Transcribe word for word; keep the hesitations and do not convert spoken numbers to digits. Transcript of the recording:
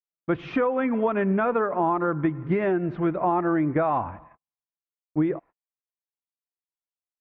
But showing one another honor begins with honoring God. We